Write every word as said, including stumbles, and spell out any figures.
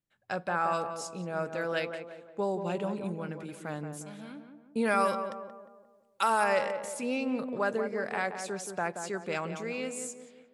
about, you know, they're like, well, why don't you want to be friends? You know, uh, seeing whether your ex respects your boundaries